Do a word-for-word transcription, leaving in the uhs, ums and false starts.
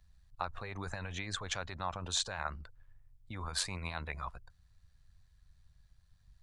I played with energies which I did not understand. You have seen the ending of it.